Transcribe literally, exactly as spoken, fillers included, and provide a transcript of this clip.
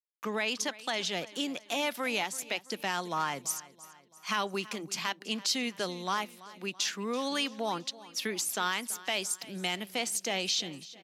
greater pleasure in every aspect of our lives, how we can tap into the life we truly want through science-based manifestation